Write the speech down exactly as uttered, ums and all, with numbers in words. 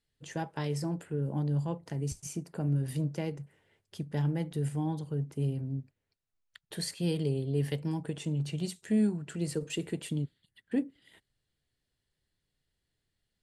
Tu vois, par exemple, en Europe, tu as des sites comme Vinted qui permettent de vendre des, tout ce qui est les, les vêtements que tu n'utilises plus ou tous les objets que tu n'utilises plus.